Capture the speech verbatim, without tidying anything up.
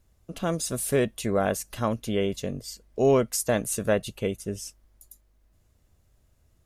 Sometimes referred to as county agents or extensive educators.